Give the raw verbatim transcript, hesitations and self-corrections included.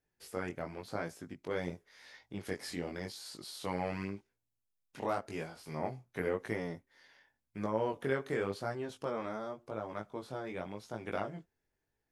Esta, digamos, a este tipo de infecciones son rápidas, ¿no? Creo que, no creo que dos años para una, para una cosa, digamos, tan grave.